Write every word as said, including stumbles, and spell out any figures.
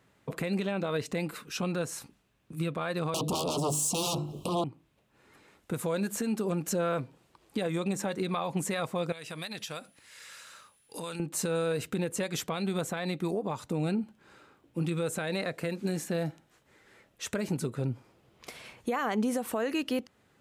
kennengelernt, aber ich denke schon, dass wir beide heute also sehr befreundet sind. Und äh, ja, Jürgen ist halt eben auch ein sehr erfolgreicher Manager. Und äh, ich bin jetzt sehr gespannt, über seine Beobachtungen und über seine Erkenntnisse sprechen zu können. Ja, in dieser Folge geht